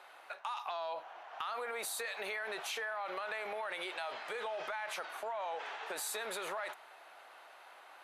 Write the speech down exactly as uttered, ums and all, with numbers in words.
uh-oh, I'm going to be sitting here in the chair on Monday morning eating a big old batch of crow because Sims is right.